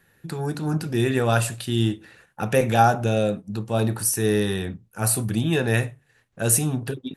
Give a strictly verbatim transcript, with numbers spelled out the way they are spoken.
Muito, muito, muito dele. Eu acho que a pegada do Pânico ser a sobrinha, né? Assim, pra mim